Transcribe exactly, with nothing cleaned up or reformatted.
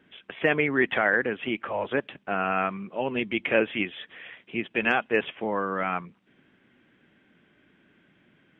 semi-retired, as he calls it, um, only because he's he's been at this for um,